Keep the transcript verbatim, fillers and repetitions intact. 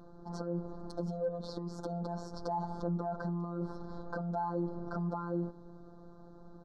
As you rush through skin dust, death and broken love, come by, come by.